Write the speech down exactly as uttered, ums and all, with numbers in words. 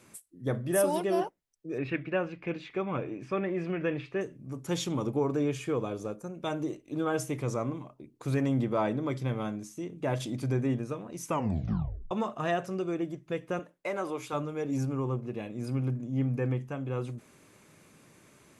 Ya birazcık evet, Sonra e, şey birazcık karışık ama sonra İzmir'den işte taşınmadık. Orada yaşıyorlar zaten. Ben de üniversiteyi kazandım. Kuzenin gibi aynı makine mühendisliği. Gerçi İTÜ'de değiliz ama İstanbul. Ama hayatımda böyle gitmekten en az hoşlandığım yer İzmir olabilir yani. İzmirliyim demekten birazcık